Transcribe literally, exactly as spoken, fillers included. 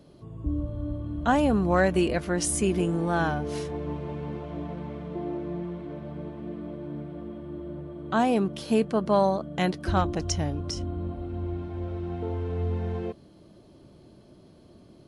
I am worthy of receiving love. I am capable and competent.